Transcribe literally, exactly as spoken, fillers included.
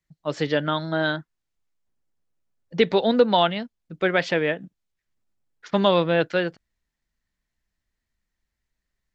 Ou seja, não. eh, Tipo, um demónio, depois vais saber. Foi uma babeta.